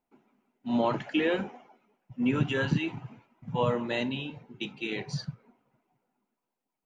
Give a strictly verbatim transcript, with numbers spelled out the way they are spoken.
Montclair, New Jersey for many decades.